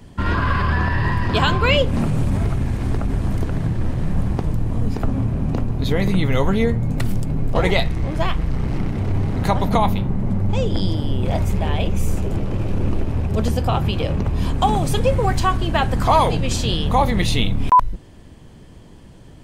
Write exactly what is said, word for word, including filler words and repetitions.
You hungry? Is there anything even over here? What'd I get? What was that? A cup what? of coffee. Hey, that's nice. What does the coffee do? Oh, some people were talking about the coffee oh, machine. Coffee machine.